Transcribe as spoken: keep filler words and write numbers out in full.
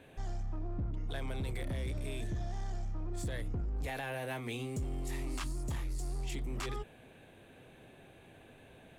Like my nigga A E. Say, yeah, that I mean. Taste, taste. She can get it.